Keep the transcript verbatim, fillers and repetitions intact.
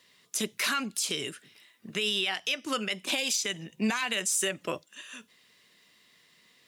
to come to. The uh, implementation, not as simple.